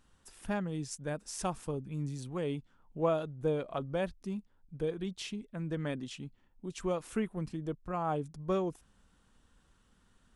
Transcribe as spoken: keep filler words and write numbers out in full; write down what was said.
families that suffered in this way were the Alberti, the Ricci and the Medici, which were frequently deprived both